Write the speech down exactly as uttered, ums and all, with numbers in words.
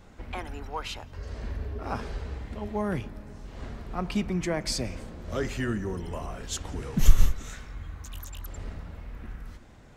Enemy warship. Ah, don't worry. I'm keeping Drax safe. I hear your lies, Quill.